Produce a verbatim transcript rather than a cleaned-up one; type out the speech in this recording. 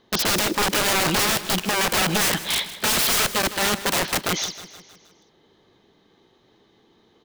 sobre meteorología y climatología, todo sido aportado por F P S.